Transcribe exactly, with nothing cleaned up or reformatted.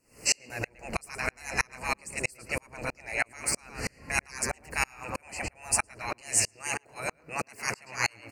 și din punctul ăsta de vedere, de adevăr, este destructivă pentru tine. Eu vreau să transmit că, în primul și în primul rând, să te droghezi nu e cool, nu te face mai